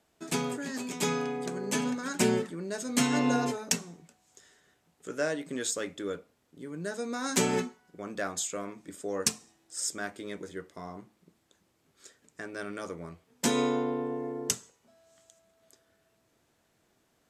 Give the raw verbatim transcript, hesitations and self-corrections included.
Friend, you were never my, you were never my lover. For that, you can just like do it. You were never my one down strum before smacking it with your palm, and then another one.